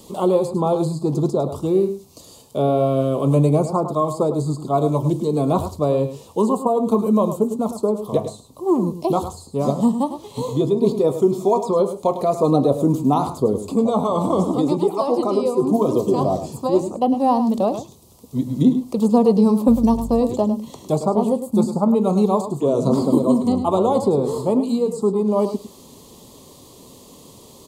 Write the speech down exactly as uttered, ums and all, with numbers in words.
Zum allerersten Mal ist es der dritte April. Äh, und wenn ihr ganz hart drauf seid, ist es gerade noch mitten in der Nacht, weil unsere Folgen kommen immer um fünf nach zwölf raus. Ja. Uh, echt? Nachts, ja. ja. Wir sind nicht der fünf vor zwölf Podcast, sondern der fünf nach zwölf. Genau. Wir sind die Apokalypse pur sozusagen. zwölf dann hören mit euch? Wie? Wie? Gibt es Leute, die um fünf nach zwölf dann das, hab ich, das haben wir noch nie rausgefunden. Ja, das haben wir noch nie rausgefunden. Aber Leute, wenn ihr zu den Leuten...